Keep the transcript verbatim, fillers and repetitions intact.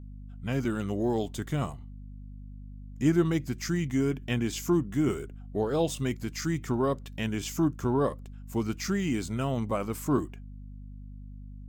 neither in the world to come. Either make the tree good and his fruit good, or else make the tree corrupt and his fruit corrupt, for the tree is known by the fruit.